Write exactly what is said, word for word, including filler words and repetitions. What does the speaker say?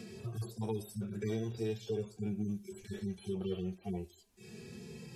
Stosował zbyt jeszcze rozpędnięty wcześniej przeobrażeń pomysł.